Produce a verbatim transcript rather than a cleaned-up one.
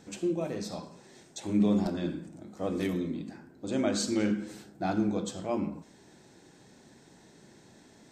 총괄해서 정돈하는 그런 내용입니다. 어제 말씀을 나눈 것처럼